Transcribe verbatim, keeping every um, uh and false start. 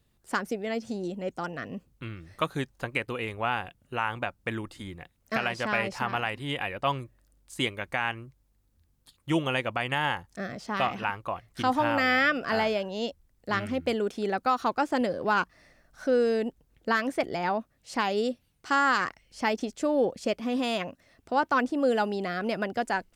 สามสิบวินาทีในตอนนั้นอืมก็คือสังเกตตัวเองว่าล้างแบบเป็นรูทีนน่ะกำลังจะไปทำอะไรที่อาจจะต้องเสี่ยงกับการยุ่งอะไรกับใบหน้าก็ล้างก่อนเข้าห้องน้ำอะไรอย่างนี้ล้างให้เป็นรูทีนแล้วก็เขาก็เสนอว่าคือล้างเสร็จแล้วใช้ผ้าใช้ทิชชู่เช็ดให้แห้งเพราะว่าตอนที่มือเรามีน้ำเนี่ยมันก็จะ